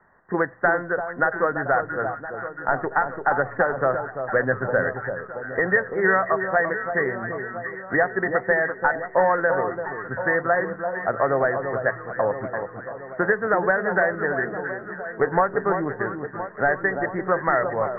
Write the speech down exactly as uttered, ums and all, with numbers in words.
to withstand natural disasters and to act as a shelter when necessary. In this era of climate change, we have to be prepared at all levels to stabilize and otherwise protect our people. So this is a well-designed building with multiple uses, and I think the people of Maribor